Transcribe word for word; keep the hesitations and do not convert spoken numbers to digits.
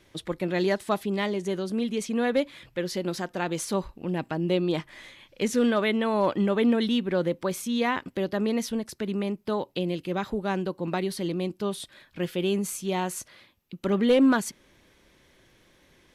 porque en realidad fue a finales de dos mil diecinueve, pero se nos atravesó una pandemia. Es un noveno, noveno libro de poesía, pero también es un experimento en el que va jugando con varios elementos, referencias, problemas